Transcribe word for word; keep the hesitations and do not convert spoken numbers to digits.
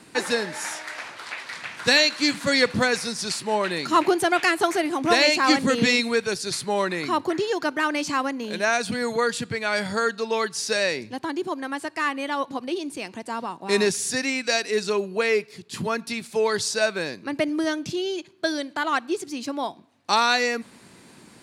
presence. Thank you for your presence this morning. ขอบคุณสำหรับการทรงสถิตของพระองค์ในเช้าวันนี้ Thank you for being with us this morning. ขอบคุณที่อยู่กับเราในเช้าวันนี้ And as we were worshiping, I heard the Lord say. และตอนที่ผมนมัสการนี้เราผมได้ยินเสียงพระเจ้าบอกว่า In a city that is awake twenty-four seven. มันเป็นเมืองที่ตื่นตลอดยี่สิบสี่ชั่วโมง I am